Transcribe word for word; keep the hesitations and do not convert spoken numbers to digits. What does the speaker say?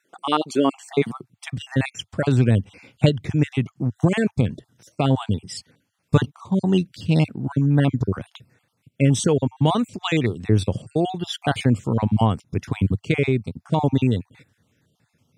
odds-on favorite to be the next president, had committed rampant felonies. But Comey can't remember it. And so a month later, there's a whole discussion for a month between McCabe and Comey, and